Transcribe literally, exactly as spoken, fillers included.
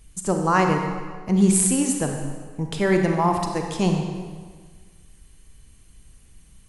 was delighted, and he seized them and carried them off to the king.